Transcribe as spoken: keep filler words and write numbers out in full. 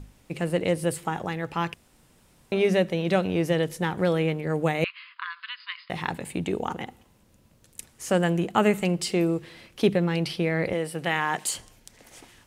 because it is this flatliner pocket. If you use it, then you don't use it. It's not really in your way, uh, but it's nice to have if you do want it. So then the other thing to keep in mind here is that